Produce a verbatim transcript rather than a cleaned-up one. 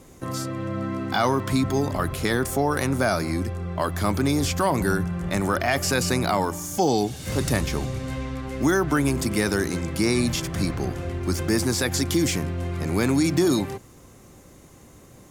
Our people are cared for and valued, our company is stronger, and we're accessing our full potential. We're bringing together engaged people with business execution, and when we do,